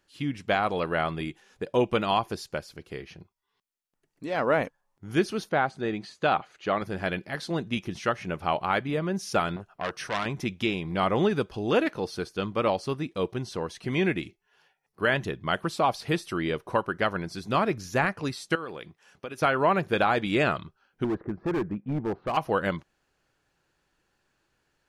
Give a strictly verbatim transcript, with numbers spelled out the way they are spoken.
huge battle around the, the open office specification. Yeah, right. This was fascinating stuff. Jonathan had an excellent deconstruction of how I B M and Sun are trying to game not only the political system, but also the open source community. Granted, Microsoft's history of corporate governance is not exactly sterling, but it's ironic that I B M, who was considered the evil software empire,